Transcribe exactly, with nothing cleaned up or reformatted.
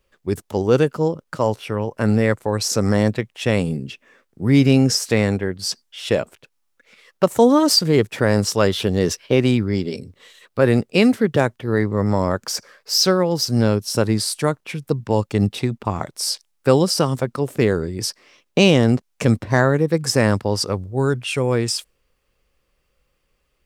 with political, cultural, and therefore semantic change, reading standards shift. The philosophy of translation is heady reading, but in introductory remarks, Searles notes that he's structured the book in two parts: philosophical theories and comparative examples of word choice,